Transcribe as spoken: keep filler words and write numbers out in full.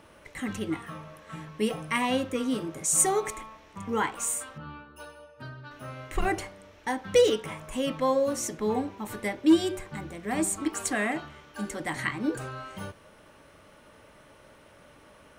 container. We add in the soaked rice. Put a big tablespoon of the meat and the rice mixture into the hand.